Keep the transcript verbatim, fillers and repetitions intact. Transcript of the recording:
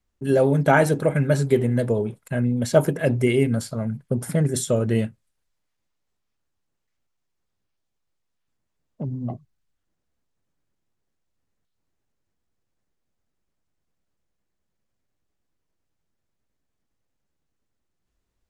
لو انت عايز تروح المسجد النبوي كان مسافة قد ايه مثلا؟ كنت فين في السعودية؟ مم.